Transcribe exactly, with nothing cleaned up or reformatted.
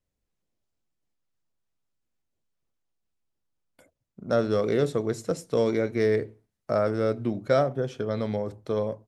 Allora, io so questa storia che al duca piacevano molto